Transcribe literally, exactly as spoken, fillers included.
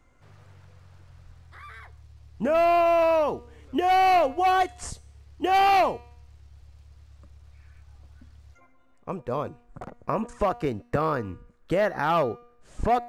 No! No! What? No! I'm done. I'm fucking done. Get out. Fuck.